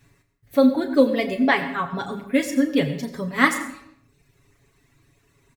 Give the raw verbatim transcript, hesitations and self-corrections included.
Phần cuối cùng là những bài học mà ông Chris hướng dẫn cho Thomas.